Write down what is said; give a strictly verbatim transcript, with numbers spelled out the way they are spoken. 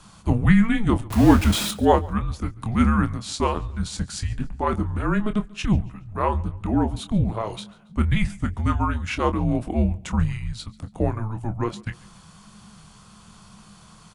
The wheeling of gorgeous squadrons that glitter in the sun is succeeded by the merriment of children round the door of a schoolhouse, beneath the glimmering shadow of old trees at the corner of a rustic